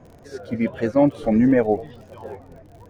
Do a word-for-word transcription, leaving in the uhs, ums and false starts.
qui lui présente son numéro.